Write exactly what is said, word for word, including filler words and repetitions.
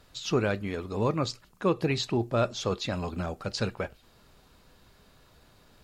suradnju i odgovornost kao tri stupa socijalnog nauka crkve.